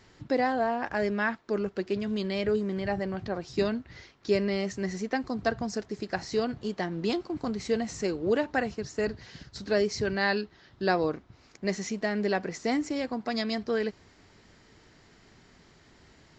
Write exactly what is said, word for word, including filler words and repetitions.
esperada además por los pequeños mineros y mineras de nuestra región, quienes necesitan contar con certificación y también con condiciones seguras para ejercer su tradicional labor. Necesitan de la presencia y acompañamiento del